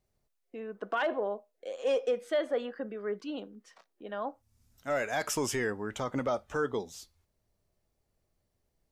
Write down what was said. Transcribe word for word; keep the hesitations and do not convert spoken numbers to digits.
to the Bible, it, it says that you can be redeemed, you know? All right, Axel's here. We're talking about Purgles.